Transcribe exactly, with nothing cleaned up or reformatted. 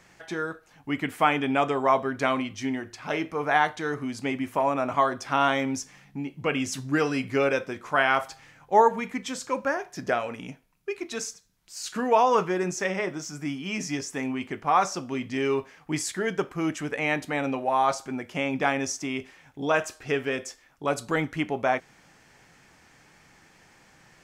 actor. We could find another Robert Downey Junior type of actor who's maybe fallen on hard times, but he's really good at the craft. Or we could just go back to Downey. We could just screw all of it and say, hey, this is the easiest thing we could possibly do. We screwed the pooch with Ant-Man and the Wasp and the Kang Dynasty. Let's pivot. Let's bring people back.